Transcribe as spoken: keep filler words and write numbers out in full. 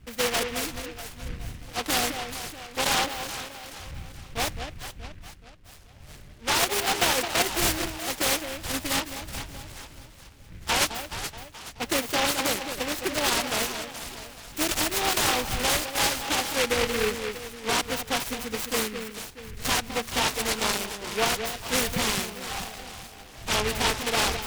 Is it like me? Okay. What else? What? What? Riding a bike. Thank you. Okay. Anything else? Out? Okay, so, okay. So let's go on, right? Did anyone else, right now, Pastor Ability, drop this question to the screen, have the thought in their mind? What free time are we talking about?